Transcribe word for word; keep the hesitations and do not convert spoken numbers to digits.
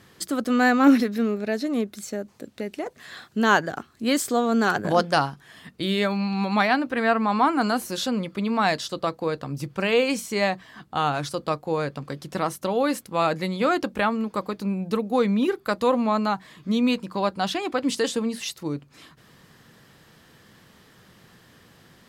Что вот моя мама любимое выражение, пятьдесят пять лет, надо. Есть слово надо. Вот да. И моя, например, маман, она совершенно не понимает, что такое там депрессия, что такое там какие-то расстройства. Для нее это прям ну, какой-то другой мир, к которому она не имеет никакого отношения, поэтому считает, что его не существует.